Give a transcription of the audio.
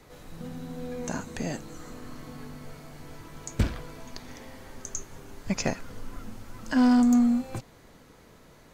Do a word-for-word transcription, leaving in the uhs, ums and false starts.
that bit. Okay. Um...